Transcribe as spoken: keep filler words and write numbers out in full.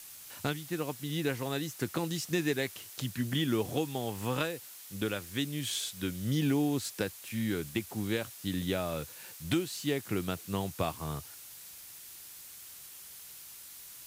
Invité d'Europe Midi, la journaliste Candice Nedelec, qui publie le roman vrai de la Vénus de Milo, statue découverte il y a deux siècles maintenant par un